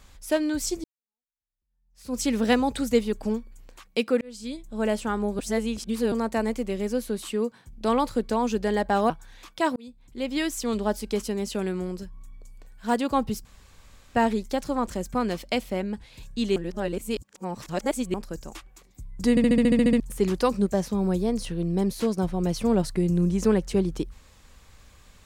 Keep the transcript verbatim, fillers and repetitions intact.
Sommes-nous si différents ? Sont-ils vraiment tous des vieux cons ? Écologie, relations amoureuses, asile, du sur internet et des réseaux sociaux. Dans l'entretemps, je donne la parole. Car oui, les vieux aussi ont le droit de se questionner sur le monde. Radio Campus Paris quatre-vingt-treize point neuf F M, il est le temps d'entretemps. C'est le temps que nous passons en moyenne sur une même source d'information lorsque nous lisons l'actualité.